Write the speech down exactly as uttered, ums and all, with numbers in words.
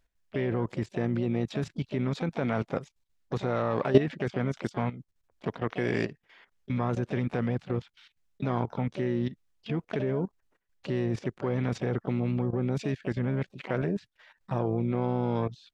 pero pero que que estén estén bien bien hechas hechas y y que que no no sean sean tan tan altas. altas. O sea, hay edificaciones que son, yo creo que de más de treinta metros. No, con que yo creo que se pueden hacer como muy buenas edificaciones verticales a unos